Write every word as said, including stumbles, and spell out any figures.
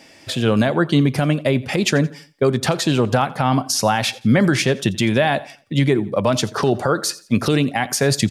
Digital Network and becoming a patron, go to tuxdigital.com slash membership to do that. You get a bunch of cool perks, including access to